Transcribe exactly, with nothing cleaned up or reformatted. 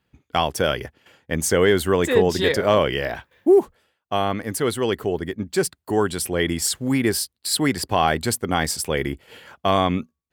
I'll tell you. And so it was really Did cool to you? get to. Oh yeah. Woo. Um, and so it was really cool to get, and just gorgeous lady, sweetest, sweetest pie, just the nicest lady. Um,